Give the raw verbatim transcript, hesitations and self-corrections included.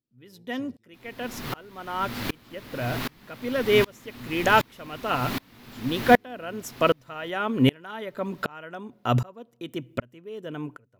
विस्डन् cricketers Almanack इत्यत्र कपिलदेवस्य क्रीडाक्षमता निकटरन् स्पर्धायां निर्णायकं कारणम् अभवत् इति प्रतिवेदनं कृतम्।